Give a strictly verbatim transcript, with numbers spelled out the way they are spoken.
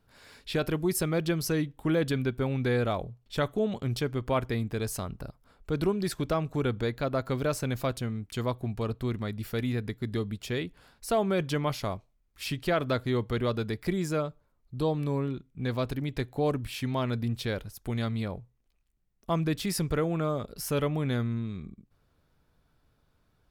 și a trebuit să mergem să-i culegem de pe unde erau. Și acum începe partea interesantă. Pe drum discutam cu Rebecca dacă vrea să ne facem ceva cumpărături mai diferite decât de obicei sau mergem așa. Și chiar dacă e o perioadă de criză, Domnul ne va trimite corbi și mană din cer, spuneam eu. Am decis împreună să rămânem